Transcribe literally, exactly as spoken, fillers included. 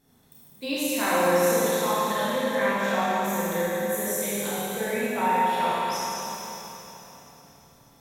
These towers sit atop an underground shopping centre consisting of thirty-five shops.